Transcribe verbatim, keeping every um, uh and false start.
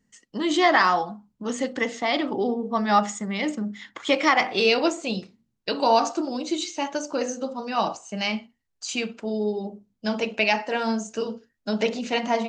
No geral, você prefere o home office mesmo? Porque, cara, eu, assim, eu gosto muito de certas coisas do home office, né? Tipo, não ter que pegar trânsito, não ter que enfrentar